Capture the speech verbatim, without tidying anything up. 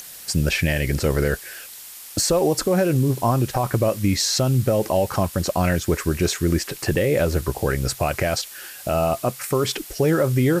and the shenanigans over there. So let's go ahead and move on to talk about the Sun Belt All-Conference honors, which were just released today as of recording this podcast. Uh, up first, Player of the Year